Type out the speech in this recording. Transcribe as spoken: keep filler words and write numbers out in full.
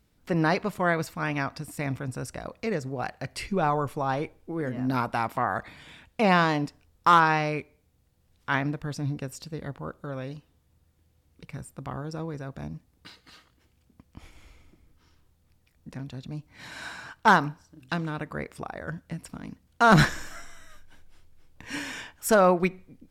the night before I was flying out to San Francisco. It is what? A two-hour flight? We're yeah. not that far. And I, I'm the person who gets to the airport early because the bar is always open. Don't judge me. Um, I'm not a great flyer. It's fine. Um, so we